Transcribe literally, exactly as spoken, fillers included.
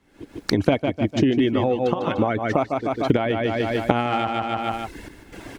In fact, if you've tuned in the whole time, I trust that today uh,